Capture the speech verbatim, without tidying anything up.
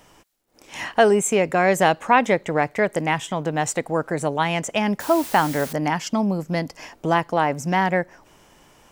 Alicia Garza, project director at the National Domestic Workers Alliance and co-founder of the national movement Black Lives Matter,